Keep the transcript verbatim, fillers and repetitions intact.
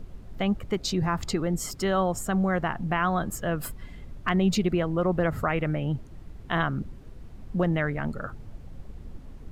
think that you have to instill somewhere that balance of, I need you to be a little bit afraid of me um, when they're younger.